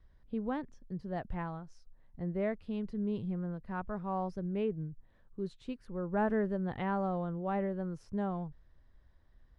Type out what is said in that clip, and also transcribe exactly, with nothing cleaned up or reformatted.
He went into that palace, and there came to meet him in the copper halls a maiden whose cheeks were redder than the aloe and whiter than the snow.